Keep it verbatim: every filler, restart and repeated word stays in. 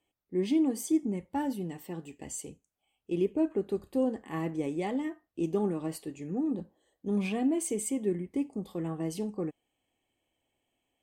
Le génocide n'est pas une affaire du passé, et les peuples autochtones à Abya Yala et dans le reste du monde n'ont jamais cessé de lutter contre l'invasion coloniale.